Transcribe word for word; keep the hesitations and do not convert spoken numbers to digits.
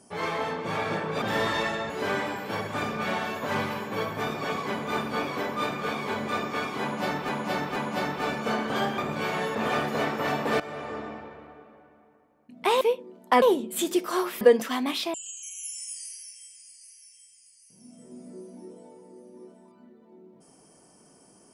Hey, si tu crois, abonne-toi à ma chaîne.